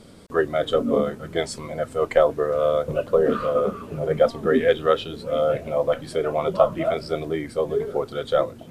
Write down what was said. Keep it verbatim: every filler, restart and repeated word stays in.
Great matchup uh, against some N F L caliber uh, you know, players. Uh, you know, they got some great edge rushers. Uh, you know, like you said, they're one of the top defenses in the league. So looking forward to that challenge.